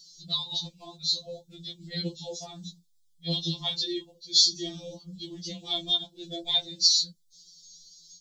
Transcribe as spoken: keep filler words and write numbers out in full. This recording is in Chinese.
直到我上班的时候，人家没有做饭，没有做饭这一会儿，这十点了，我可能就会点外卖，或者在外面吃。